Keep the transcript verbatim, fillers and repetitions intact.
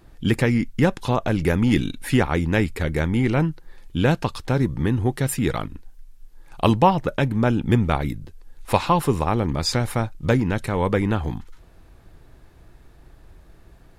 لكي يبقى الجميل في عينيك جميلا لا تقترب منه كثيرا. البعض أجمل من بعيد، فحافظ على المسافة بينك وبينهم.